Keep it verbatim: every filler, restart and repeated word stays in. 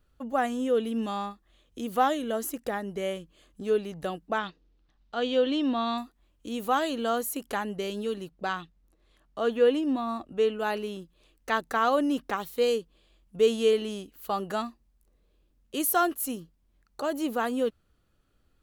Buai iyoli mo ivao ilosikande iyoli idokpa oyolimo ivao ilosikande iyolikpa oyolimo beluali kakao ni cafe beyeli fongon isonti kodiva